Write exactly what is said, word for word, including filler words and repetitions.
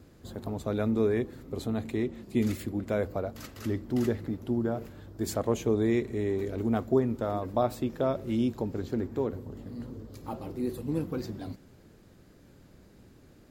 O sea, estamos hablando de personas que tienen dificultades para lectura, escritura, desarrollo de eh, alguna cuenta básica y comprensión lectora, por ejemplo. A partir de estos números, ¿cuál es el plan?